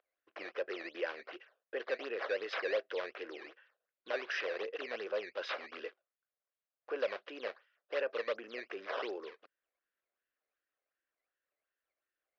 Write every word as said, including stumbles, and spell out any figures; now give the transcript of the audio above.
i capelli bianchi, per capire se avesse letto anche lui, ma l'usciere rimaneva impassibile. Quella mattina era probabilmente il solo